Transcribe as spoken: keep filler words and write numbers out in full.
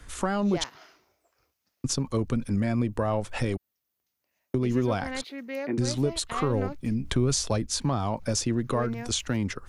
Frown which yeah. some open and manly brow of Hay really relaxed, and his lips curled into a slight smile as he regarded the stranger.